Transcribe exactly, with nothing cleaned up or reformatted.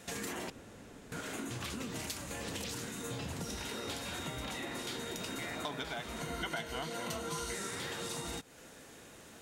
Oh, good back. Good back, bro.